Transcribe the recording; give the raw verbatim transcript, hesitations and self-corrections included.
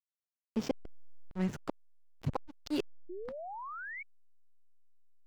my